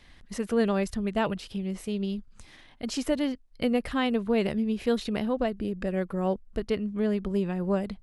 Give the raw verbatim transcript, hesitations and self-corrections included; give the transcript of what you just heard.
Missus Lynn always told me that when she came to see me. And she said it in a kind of way that made me feel she might hope I'd be a better girl, but didn't really believe I would.